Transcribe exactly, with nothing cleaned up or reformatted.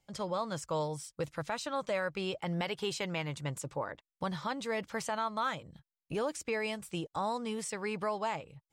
mental wellness goals with professional therapy and medication management support. one hundred percent online. You'll experience the all-new Cerebral way,